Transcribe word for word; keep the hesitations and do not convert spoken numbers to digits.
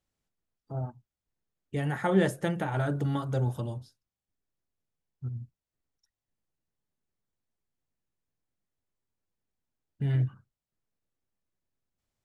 اه، يعني احاول استمتع على قد ما اقدر وخلاص. مم. مم.